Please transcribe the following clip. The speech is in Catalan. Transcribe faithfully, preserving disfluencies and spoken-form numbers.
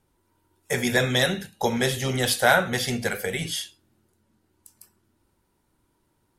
Evidentment, com més lluny està, més interfereix.